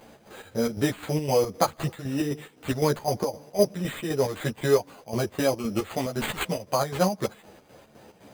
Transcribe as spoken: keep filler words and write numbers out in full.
euh, des fonds euh, particuliers qui vont être encore amplifiés dans le futur en matière de, de fonds d'investissement, par exemple.